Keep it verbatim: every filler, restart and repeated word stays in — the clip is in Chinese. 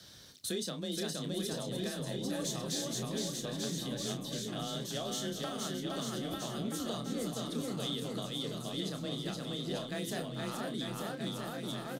所以想问一下，想问一下，我们刚才多少市场问题呢？呃，只要是大于大于房子的面积就可以了，可以了。也想问一下，我该在哪里哪里哪里